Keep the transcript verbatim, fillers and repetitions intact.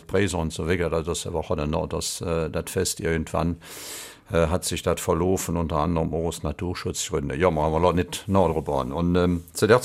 Preise und so weiter. Das ist auch noch das, äh, das Fest irgendwann. Hat sich das verlaufen, unter anderem aus Naturschutzgründen. Ja, machen wir nicht noch drüber an. Und ähm, zu der